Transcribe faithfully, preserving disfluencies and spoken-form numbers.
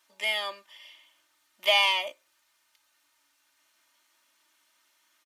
them that